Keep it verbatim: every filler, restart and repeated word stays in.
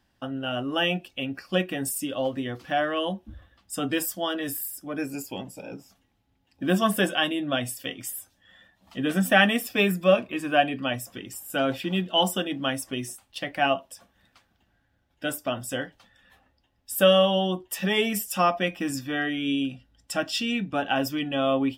on the link and click and see all the apparel. So this one is, what does this one says? This one says, I need my space. It doesn't say I need Facebook, it says I need my space. So if you need also need my space, check out the sponsor. So today's topic is very touchy, but as we know, we